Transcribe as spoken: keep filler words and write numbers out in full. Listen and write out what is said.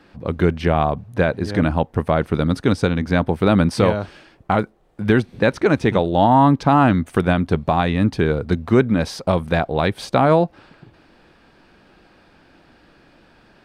a good job that is yeah. going to help provide for them. It's going to set an example for them. And so yeah. I, there's that's going to take a long time for them to buy into the goodness of that lifestyle.